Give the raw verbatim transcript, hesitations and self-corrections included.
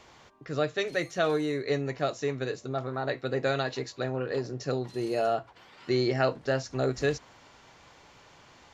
Because I think they tell you in the cutscene that it's the mathematic, but they don't actually explain what it is until the uh, the help desk notice.